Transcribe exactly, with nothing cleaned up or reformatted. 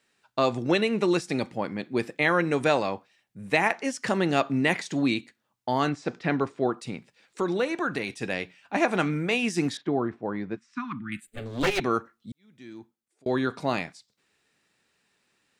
of winning the listing appointment with Aaron Novello, that is coming up next week on September fourteenth. For Labor Day today, I have an amazing story for you that celebrates the labor you do for your clients.